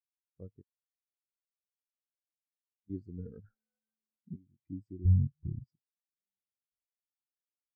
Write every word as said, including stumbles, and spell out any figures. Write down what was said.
Fuck it. Use the mirror. Easy peasy lemon squeezy.